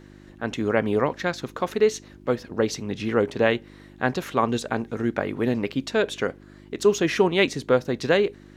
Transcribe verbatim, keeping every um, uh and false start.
and to Remy Rochas of Cofidis, both racing the Giro today, and to Flanders and Roubaix winner Niki Terpstra. It's also Sean Yates' birthday today,